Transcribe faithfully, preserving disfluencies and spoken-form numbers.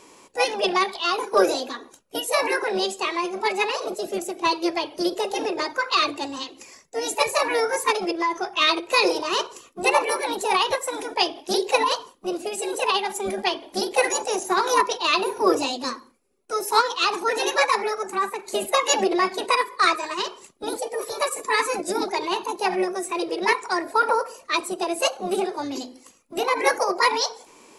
तो एक विभाग ऐड हो जाएगा। फिर से आप लोगों को नेक्स्ट टाइम के ऊपर जाना है, नीचे फिर से फ्लैग के ऊपर क्लिक करके विभाग को ऐड करना है। तो इस तरह से आप लोगों को सारे विभाग को ऐड कर लेना है। जब आप लोगों को नीचे राइट ऑप्शन के ऊपर क्लिक करना है, देन फिर से नीचे राइट ऑप्शन के ऊपर क्लिक करोगे तो सॉन्ग यहाँ पे ऐड हो जाएगा। तो सॉन्ग ऐड हो जाने के बाद आप लोगों को थोड़ा सा खींच करके विभाग की तरफ आ जाना है। नीचे टू फिंगर से थोड़ा सा जूम करना है ताकि आप लोगों को सारे विभाग और फोटो अच्छी तरह से देखने को मिले। देन आप लोगों को ऊपर में